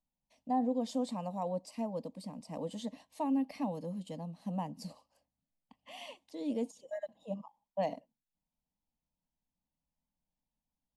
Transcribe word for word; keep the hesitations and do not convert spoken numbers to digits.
那如果收藏的话，我拆我都不想拆，我就是放那看，我都会觉得很满足，这是一个奇怪的癖好。对，